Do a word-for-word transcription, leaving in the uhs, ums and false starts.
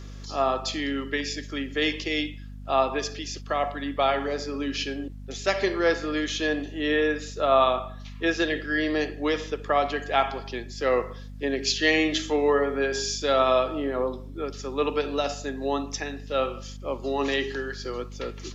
uh, to basically vacate uh, this piece of property by resolution. The second resolution is uh, is an agreement with the project applicant. So in exchange for this, uh, you know, it's a little bit less than one tenth of, of one acre, so it's a